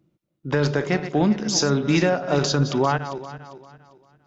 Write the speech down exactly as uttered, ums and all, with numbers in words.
Des d'aquest punt s'albira el santuari.